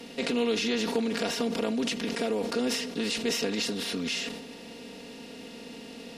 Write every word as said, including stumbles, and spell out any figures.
Tecnologias de comunicação para multiplicar o alcance dos especialistas do SUS.